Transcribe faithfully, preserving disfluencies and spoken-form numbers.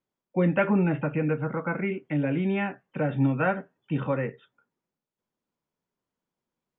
Cuenta con una estación de ferrocarril en la línea Krasnodar-Tijoretsk.